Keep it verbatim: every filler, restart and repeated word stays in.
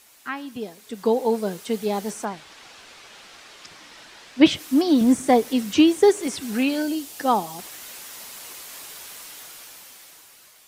idea to go over to the other side. Which means that if Jesus is really God,